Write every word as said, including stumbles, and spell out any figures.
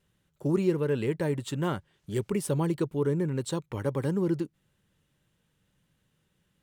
Courier வர late ஆயிடுச்சுன்னா எப்படி சமாளிக்கப் போறேன்னு நினைச்சா படபடன்னு வருது.